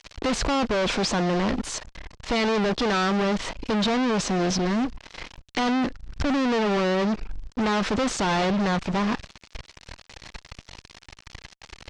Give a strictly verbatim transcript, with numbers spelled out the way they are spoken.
They squabbled for some minutes, Fanny looking on with ingenuous amusement, and putting in a word, now for this side, now for that.